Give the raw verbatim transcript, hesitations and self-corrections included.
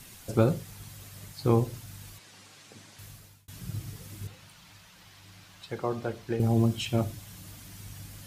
as well. So check out that play, how much uh,